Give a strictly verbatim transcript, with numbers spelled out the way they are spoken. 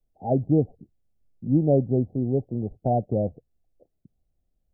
I just, you know, J C, listening to this podcast,